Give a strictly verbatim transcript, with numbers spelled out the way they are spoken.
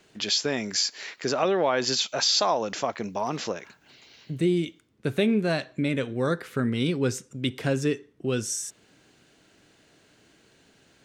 just things, because otherwise it's a solid fucking Bond flick. The the thing that made it work for me was because it was